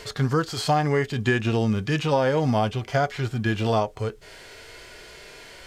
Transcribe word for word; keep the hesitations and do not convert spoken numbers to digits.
This converts the sine wave to digital, and the digital I O module captures the digital output.